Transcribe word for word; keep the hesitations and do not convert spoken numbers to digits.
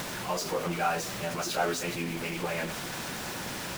all the support from you guys and my subscribers. Thank you. You made me land